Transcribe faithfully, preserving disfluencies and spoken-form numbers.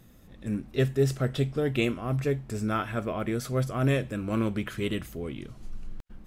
And if this particular game object does not have an audio source on it, then one will be created for you.